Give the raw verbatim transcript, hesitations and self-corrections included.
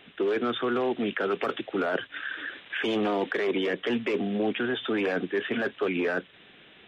Tuve no solo mi caso particular, sino creería que el de muchos estudiantes en la actualidad,